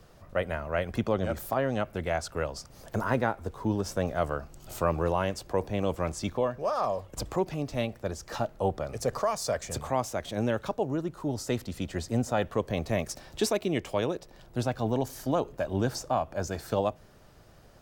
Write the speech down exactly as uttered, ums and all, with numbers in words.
right now, right? And people are going to yep. be firing up their gas grills. And I got the coolest thing ever from Reliance Propane over on Secor. Wow. It's a propane tank that is cut open. It's a cross-section. It's a cross-section. And there are a couple really cool safety features inside propane tanks. Just like in your toilet, there's like a little float that lifts up as they fill up